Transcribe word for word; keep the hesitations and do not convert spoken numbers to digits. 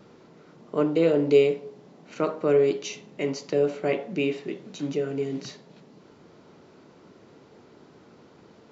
Ondeh Ondeh Frog Porridge and Stir Fried Beef with Ginger Onions